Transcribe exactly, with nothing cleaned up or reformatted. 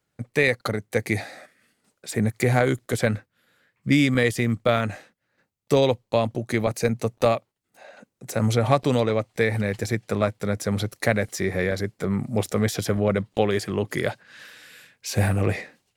teekkarit teki sinne Kehä Ykkösen viimeisimpään tolppaan, pukivat sen tota, semmoisen hatun olivat tehneet ja sitten laittaneet semmoiset kädet siihen ja sitten musta missä se vuoden poliisi luki ja sehän oli